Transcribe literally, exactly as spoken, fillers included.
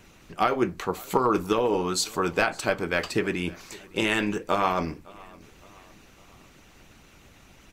I would prefer those for that type of activity. And um,